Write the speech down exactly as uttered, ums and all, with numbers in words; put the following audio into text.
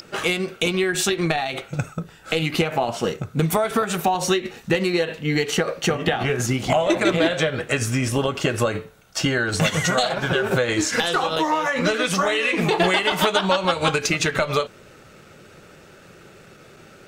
in in your sleeping bag, and you can't fall asleep. The first person to fall asleep, then you get you get cho- choked out. You get Zeke. All I can imagine is these little kids like tears like dragged to their face. Stop crying! They're just waiting, waiting for the moment when the teacher comes up.